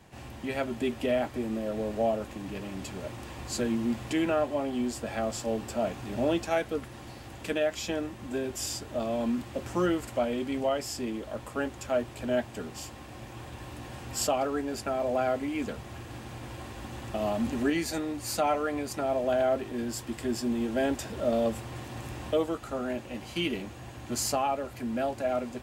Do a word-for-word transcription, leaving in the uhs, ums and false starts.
you have a big gap in there where water can get into it. So you do not want to use the household type. The only type of connection that's um, approved by A B Y C are crimp type connectors. Soldering is not allowed either. Um, the reason soldering is not allowed is because in the event of overcurrent and heating, the solder can melt out of the